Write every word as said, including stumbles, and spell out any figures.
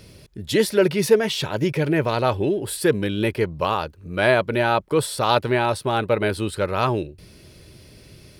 جس لڑکی سے میں شادی کرنے والا ہوں اس سے ملنے کے بعد میں اپنے آپ کو ساتویں آسمان پر محسوس کر رہا ہوں۔